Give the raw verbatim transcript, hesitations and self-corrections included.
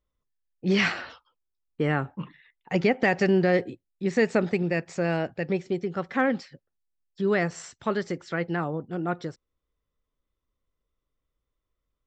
Yeah, yeah, I get that. And uh, you said something that uh, that makes me think of current U S politics right now, not just